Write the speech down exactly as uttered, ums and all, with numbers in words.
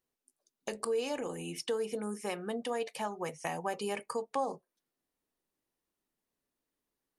Y gwir oedd doedden nhw ddim yn dweud celwyddau wedi'r cwbl.